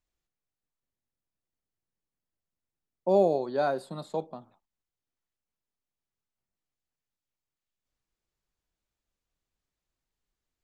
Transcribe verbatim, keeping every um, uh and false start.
Oh, ya, es una sopa.